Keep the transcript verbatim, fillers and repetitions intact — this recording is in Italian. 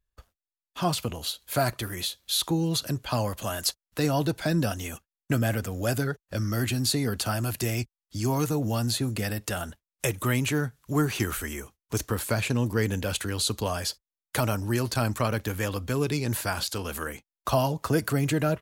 Hospitals, factories, schools, and power plants, they all depend on you. No matter the weather, emergency, or time of day, you're the ones who get it done. At Grainger, we're here for you with professional-grade industrial supplies. Count on real-time product availability and fast delivery. Call, click Grainger dot